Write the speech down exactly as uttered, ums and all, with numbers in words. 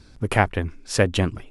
the captain said gently.